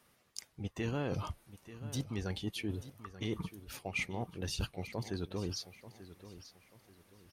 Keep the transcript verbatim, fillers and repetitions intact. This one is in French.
Mes terreurs, dites mes inquiétudes, et, franchement, la circonstance les autorise.